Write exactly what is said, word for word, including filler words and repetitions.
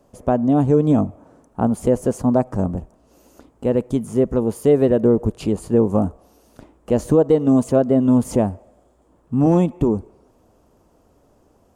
participar de nenhuma reunião, a não ser a sessão da Câmara. Quero aqui dizer para você, vereador Coutias Silvan, que a sua denúncia é uma denúncia muito